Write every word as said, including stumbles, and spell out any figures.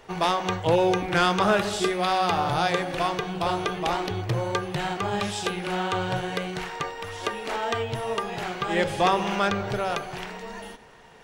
bam Om Namah Shivaya, bam bam bam Om Namah Shivaya, Shivaya Om Namah Shivaya. ये बम मंत्र